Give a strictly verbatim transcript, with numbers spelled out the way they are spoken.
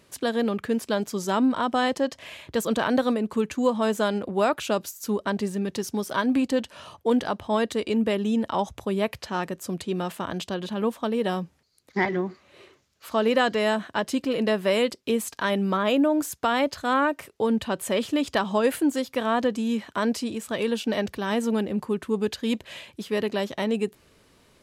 Künstlerinnen und Künstlern zusammenarbeitet, das unter anderem in Kulturhäusern Workshops zu Antisemitismus anbietet und ab heute in Berlin auch Projekttage zum Thema veranstaltet. Hallo, Frau Leder. Hallo. Frau Leder, der Artikel in der Welt ist ein Meinungsbeitrag und tatsächlich, da häufen sich gerade die anti-israelischen Entgleisungen im Kulturbetrieb. Ich werde gleich einige